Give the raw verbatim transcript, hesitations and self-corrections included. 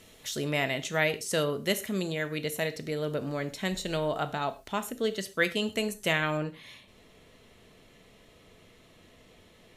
actually manage, right? So this coming year, we decided to be a little bit more intentional about possibly just breaking things down